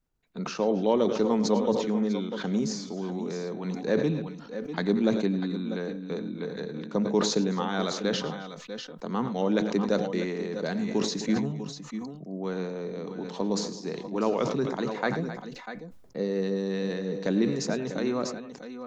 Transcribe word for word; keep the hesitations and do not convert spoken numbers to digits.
ان شاء الله لو كده نظبط يوم الخميس و- ونتقابل. هجيب لك ال- ال- الكام كورس اللي معايا على فلاشة. تمام، واقول لك تبدأ ب- بأنهي كورس فيهم و- وتخلص ازاي. ولو عطلت عليك حاجة آه، كلمني، سألني في اي وقت.